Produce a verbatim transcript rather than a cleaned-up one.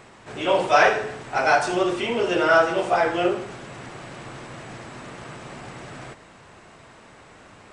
He don't fight. I got two other females in the house. He don't fight with them.